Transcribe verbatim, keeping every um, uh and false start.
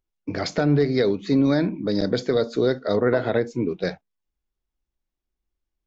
Gaztandegia utzi nuen, baina beste batzuek aurrera jarraitzen dute.